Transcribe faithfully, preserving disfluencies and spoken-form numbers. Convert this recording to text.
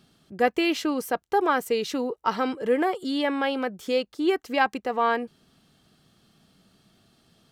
गतेषु सप्तमासेषु अहं ऋण ई एम् ऐ मध्ये कियत् व्यापितवान्?